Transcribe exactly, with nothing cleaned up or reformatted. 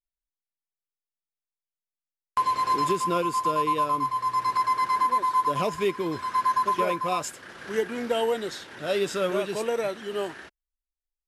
We just noticed a um, yes. the health vehicle That's going right. past. We are doing the awareness. Hey, so yeah, we're just cholera, you know.